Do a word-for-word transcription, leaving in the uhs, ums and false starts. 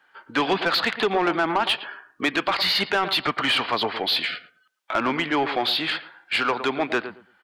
de refaire strictement le même match, mais de participer un petit peu plus sur phase offensive. À nos milieux offensifs, je leur demande d'être